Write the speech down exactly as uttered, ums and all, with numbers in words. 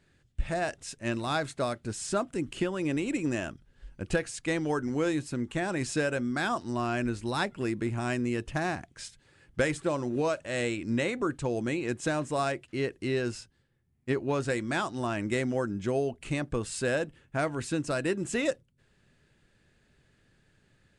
pets and livestock to something killing and eating them. A Texas game warden in Williamson County said a mountain lion is likely behind the attacks. Based on what a neighbor told me, it sounds like it is it was a mountain lion, game warden Joel Campos said. However, since I didn't see it,